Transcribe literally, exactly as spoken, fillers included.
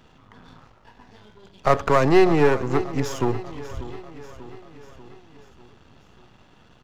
Отклонение в ИСУ.